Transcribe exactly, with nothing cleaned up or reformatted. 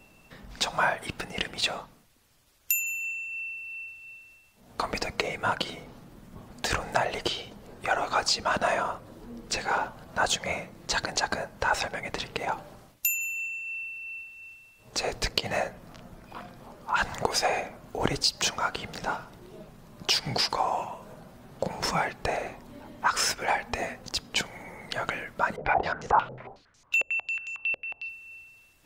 정말 이쁜 이름이죠. 컴퓨터 게임하기, 드론 날리기 여러가지 많아요. 제가 나중에 차근차근 다 설명해 드릴게요. 제 특기는 한 곳에 오래 집중하기입니다. 중국어 공부할 때, 학습을 할 때 집중력을 많이 발휘합니다.